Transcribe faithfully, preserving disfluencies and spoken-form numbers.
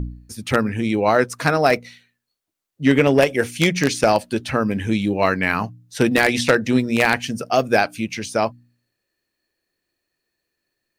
determine who you are. It's kind of like you're going to let your future self determine who you are now. So now you start doing the actions of that future self.